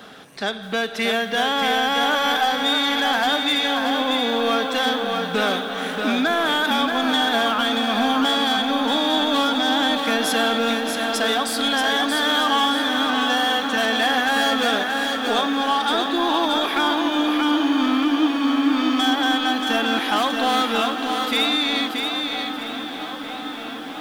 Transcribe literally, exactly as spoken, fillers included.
تبت يدا أبي لهب وتب ما أغنى عنه ماله وما كسب سيصلى نارا ذات لهب وامرأته حمالة الحطب في